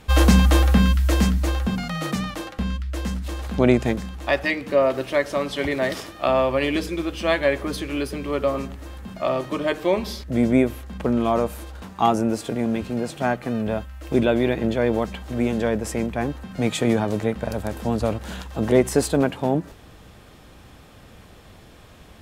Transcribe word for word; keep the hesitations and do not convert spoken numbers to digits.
What do you think? I think uh, the track sounds really nice. Uh, when you listen to the track, I request you to listen to it on uh, good headphones. We, we've put in a lot of hours in the studio making this track, and uh, we'd love you to enjoy what we enjoy at the same time. Make sure you have a great pair of headphones or a great system at home.